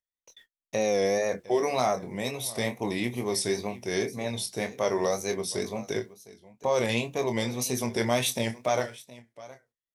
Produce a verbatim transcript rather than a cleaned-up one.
É, por um lado, menos tempo livre vocês vão ter, menos tempo para o lazer vocês vão ter. Porém, pelo menos vocês vão ter mais tempo para